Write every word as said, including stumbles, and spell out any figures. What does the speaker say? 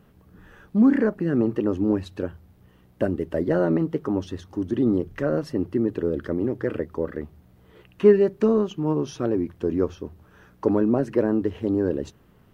Muy rápidamente nos muestra, tan detalladamente como se escudriñe cada centímetro del camino que recorre, que de todos modos sale victorioso, como el más grande genio de la historia.